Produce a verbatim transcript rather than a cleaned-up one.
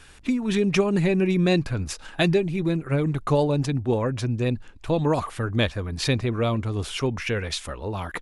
He was in John Henry Menton's, and then he went round to Collins and Ward's, and then Tom Rockford met him and sent him round to the sub-sheriffs for the lark.